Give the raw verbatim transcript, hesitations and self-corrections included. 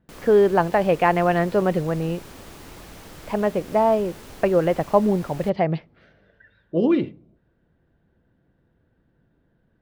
คือหลังจากเหตุการณ์ในวันนั้นจนมาถึงวันนี้ไทยมาเซกได้ประโยชน์อะไรจากข้อมูลของประเทศไทยไหมอุ้ย